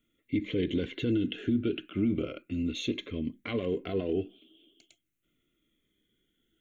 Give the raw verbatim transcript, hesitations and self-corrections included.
He played Lieutenant Hubert Gruber in the sitcom Allo 'Allo!